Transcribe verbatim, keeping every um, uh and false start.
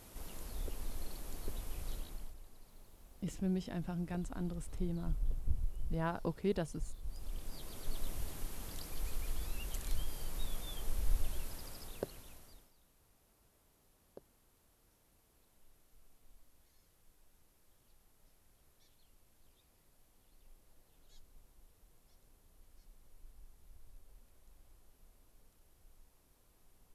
ist für mich einfach ein ganz anderes Thema. Ja, okay, das ist